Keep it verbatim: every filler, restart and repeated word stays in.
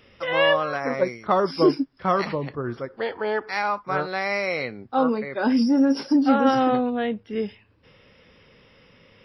More like, like car bump, car bumpers, like out my lane. Oh my gosh, this is such a Oh my dear.